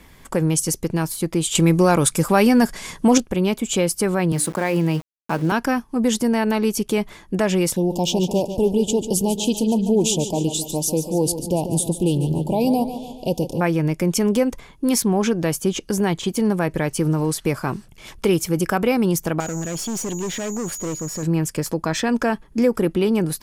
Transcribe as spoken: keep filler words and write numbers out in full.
вместе с пятнадцатью тысячами белорусских военных может принять участие в войне с Украиной. Однако, убеждены аналитики, даже если Лукашенко привлечет значительно большее количество своих войск для наступления на Украину, этот военный контингент не сможет достичь значительного оперативного успеха. третьего декабря министр обороны России Сергей Шойгу встретился в Минске с Лукашенко для укрепления